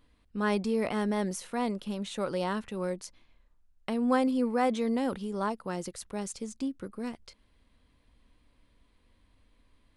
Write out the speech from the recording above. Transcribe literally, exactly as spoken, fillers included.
My dear M M's friend came shortly afterwards, and when he read your note he likewise expressed his deep regret.